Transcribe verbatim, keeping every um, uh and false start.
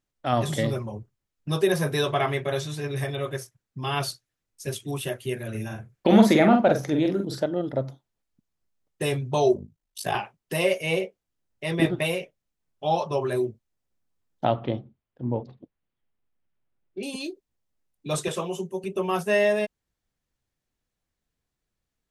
Ah, Eso ok. es un dembow. No tiene sentido para mí, pero eso es el género que es- más se escucha aquí en realidad. ¿Cómo se llama para escribirlo y buscarlo al rato? Dembow. O sea, Ujú. T E M B O W. Ah, ok. Tampoco. Y los que somos un poquito más de,